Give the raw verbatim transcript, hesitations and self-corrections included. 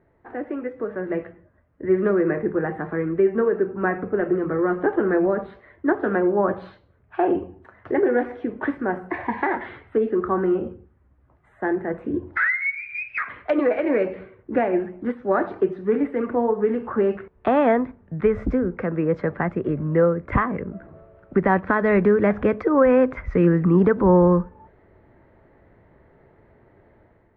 After seeing this post, I was like, there's no way my people are suffering. There's no way people, my people are being embarrassed. Not on my watch. Not on my watch. Hey, let me rescue Christmas. So you can call me Santa T. Anyway, anyway, guys, just watch. It's really simple, really quick. And this too can be a chapati in no time. Without further ado, let's get to it. So you'll need a bowl.